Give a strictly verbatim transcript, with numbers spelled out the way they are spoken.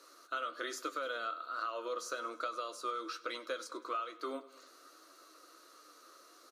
Áno, Christopher Halvorsen ukázal svoju šprinterskú kvalitu.